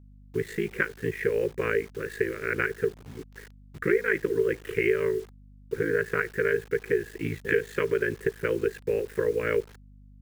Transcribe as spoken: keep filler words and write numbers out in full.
we see Captain Shaw by, let's say, an actor. Gray and I don't really care who this actor is because he's just someone in to fill the spot for a while.